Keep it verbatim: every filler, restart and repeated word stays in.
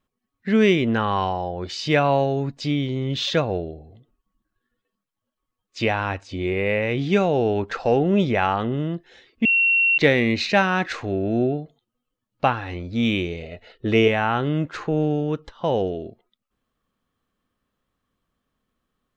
瑞脑销金兽，佳节又重阳，枕纱厨，半夜凉初透。